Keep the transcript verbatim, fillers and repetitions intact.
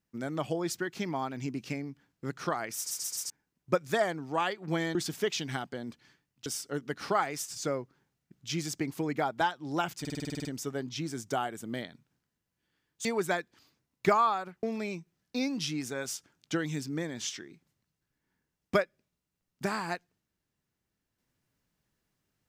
And then the Holy Spirit came on and he became the Christ. But then right when crucifixion happened, just or the Christ, so Jesus being fully God, that left him. So then Jesus died as a man. So it was that God only in Jesus during his ministry. But that